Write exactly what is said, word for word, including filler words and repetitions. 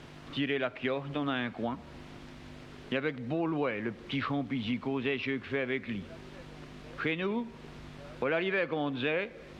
tirer la pioche dans un coin. Et avec Beaulouet, le petit champi qui causait ce que fait avec lui. Chez nous, on arrivait qu'on disait,